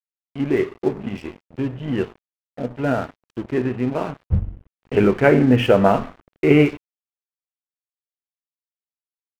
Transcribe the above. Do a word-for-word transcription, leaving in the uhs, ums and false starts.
il est obligé de dire en plein Souké de Zimra, Elokai Neshama, et